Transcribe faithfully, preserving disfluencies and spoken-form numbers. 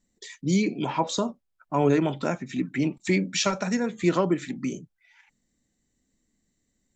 دي محافظه او زي منطقه في الفلبين، في تحديدا في غرب الفلبين.